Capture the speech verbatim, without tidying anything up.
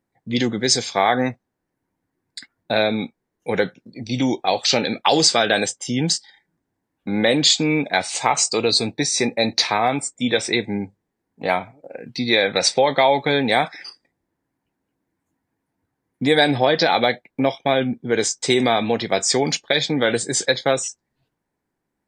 wie du gewisse Fragen ähm, oder wie du auch schon im Auswahl deines Teams Menschen erfasst oder so ein bisschen enttarnst, die das eben, ja, die dir was vorgaukeln, ja. Wir werden heute aber nochmal über das Thema Motivation sprechen, weil es ist etwas,